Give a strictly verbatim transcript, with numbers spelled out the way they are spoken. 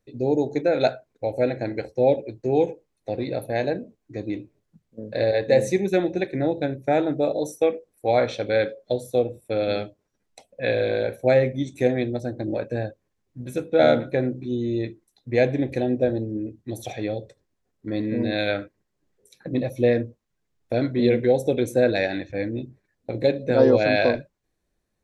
دوره وكده، لا هو فعلا كان بيختار الدور بطريقه فعلا جميله. مم. آه، مم. تاثيره زي ما قلت لك ان هو كان فعلا بقى اثر في وعي الشباب، اثر في مم. آه، في وعي جيل كامل مثلا كان وقتها. بالذات بقى مم. كان بي بيقدم الكلام ده من مسرحيات، من مم. آه، من افلام، فاهم؟ بي- مم. بيوصل رساله يعني، فايمني؟ فبجد ايوه هو فهمت قصدك.